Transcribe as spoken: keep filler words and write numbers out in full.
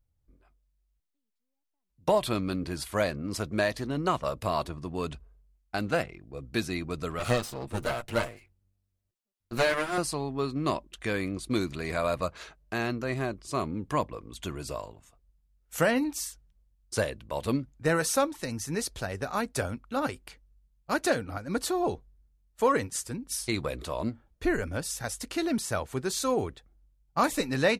Bottom and his friends had met in another part of the wood, and they were busy with the rehearsal for their play. Their rehearsal was not going smoothly, however, and they had some problems to resolve. "Friends," said Bottom, "there are some things in this play that I don't like. I don't like them at all. For instance," he went on, "Pyramus has to kill himself with a sword. I think the lady